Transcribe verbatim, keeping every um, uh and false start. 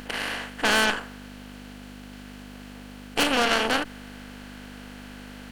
uh, ini mau nonton